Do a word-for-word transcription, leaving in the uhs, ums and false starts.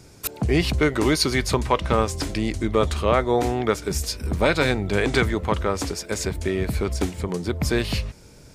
Ich begrüße Sie zum Podcast Die Übertragung. Das ist weiterhin der Interview-Podcast des S F B vierzehnhundertfünfundsiebzig.